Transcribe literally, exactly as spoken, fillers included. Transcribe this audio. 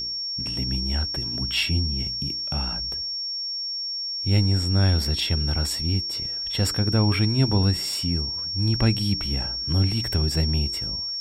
Для меня ты мучение и ад. Я не знаю, зачем на рассвете, в час, когда уже не было сил, не погиб я, но лик твой заметил,